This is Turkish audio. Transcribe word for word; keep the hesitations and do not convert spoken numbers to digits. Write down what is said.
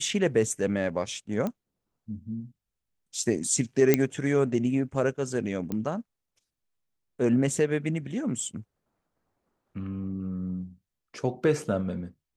işiyle beslemeye başlıyor. Hı hı. İşte sirklere götürüyor, deli gibi para kazanıyor bundan. Ölme sebebini biliyor musun? Hmm, çok beslenme mi?